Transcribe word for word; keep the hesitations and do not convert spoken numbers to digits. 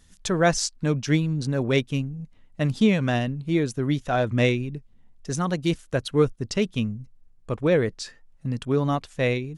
to rest, no dreams, no waking. And here, man, here's the wreath I have made. 'Tis not a gift that's worth the taking, but wear it, and it will not fade.